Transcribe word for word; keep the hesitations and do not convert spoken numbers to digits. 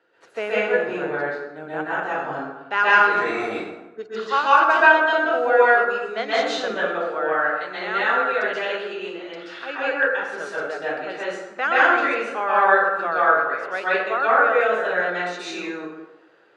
Favorite B word. No, no, not that one. Boundary. We've, we've talked about them before, we've mentioned them before, and now we are dedicating an entire episode to them because boundaries are the guardrails, right? The guardrails that are meant to